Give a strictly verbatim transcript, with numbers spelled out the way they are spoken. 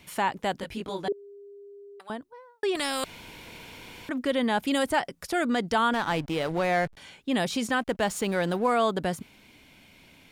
fact that the people that went, well, you know, sort of good enough. You know, it's that sort of Madonna idea where, you know, she's not the best singer in the world, the best